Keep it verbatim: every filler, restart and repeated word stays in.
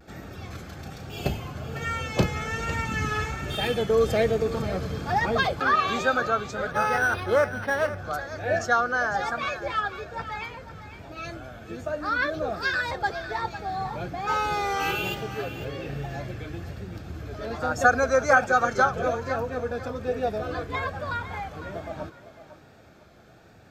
side हटो side हटो तुम पीछे मत जाओ पीछे मत जाओ ये पीछे पीछे आओ ना ऐसा सर ने दे दिया हट जाओ हट जाओ हो गया हो गया बेटा चलो दे दिया